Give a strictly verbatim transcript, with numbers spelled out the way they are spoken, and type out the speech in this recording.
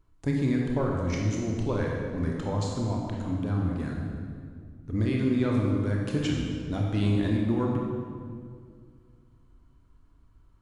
thinking it part of his usual play when they tossed him off to come down again. The maid in the oven in the back kitchen not being any Norby.